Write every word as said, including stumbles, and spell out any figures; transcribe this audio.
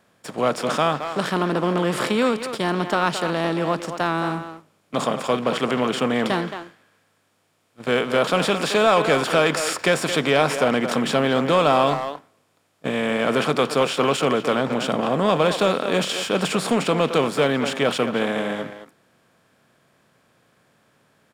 סיפורי הצלחה. לכן לא מדברים על רווחיות, כי אין מטרה של לראות את ה... נכון, לפחות בשלבים הראשוניים. כן. ועכשיו נשאלת את השאלה, אוקיי, אז יש לך איקס כסף שגייסת, נגיד חמישה מיליון דולר, אז יש לך את ההוצאות שאתה לא שולט עליהן, כמו שאמרנו, אבל יש איזשהו סכום שאתה אומר, טוב, זה אני משקיע עכשיו ב...